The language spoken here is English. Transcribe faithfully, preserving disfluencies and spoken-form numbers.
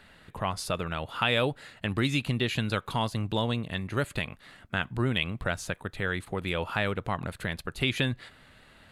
across southern Ohio, and breezy conditions are causing blowing and drifting. Matt Bruning, press secretary for the Ohio Department of Transportation,